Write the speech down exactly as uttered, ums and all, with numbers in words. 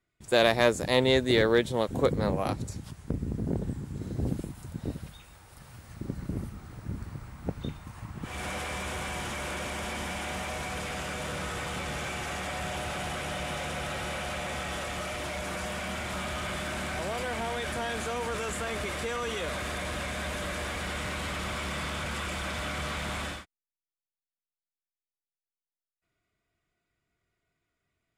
that it has any of the original equipment left. I wonder how many times over this thing could kill you.